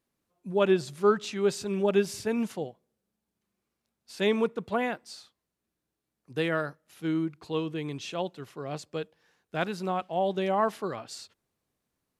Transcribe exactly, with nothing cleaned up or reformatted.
what is virtuous and what is sinful. Same with the plants. They are food, clothing, and shelter for us, but that is not all they are for us.